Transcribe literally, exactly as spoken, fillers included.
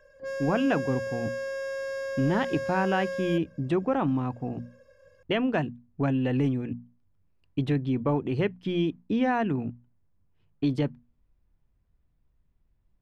walla gorko naa e faalaaki jogoram maako ɗemgal walla lenyol e jogii bawɗe heɓki iyaalu e jab